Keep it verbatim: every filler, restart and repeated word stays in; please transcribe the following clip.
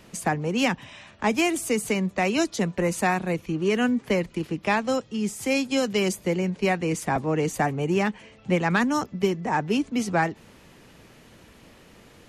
Almería. Ayer sesenta y ocho empresas recibieron certificado y sello de excelencia de Sabores Almería de la mano de David Bisbal.